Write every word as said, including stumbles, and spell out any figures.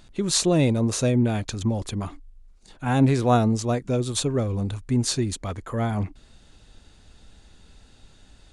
He was slain on the same night as Mortimer, and his lands, like those of Sir Roland, have been seized by the crown.